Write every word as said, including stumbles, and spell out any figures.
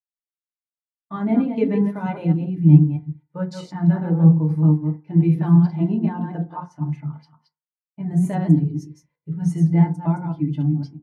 On any given Friday evening, Butch and other local folk can be found hanging out at the Possum Trot. In the seventies, it was his dad's barbecue joint.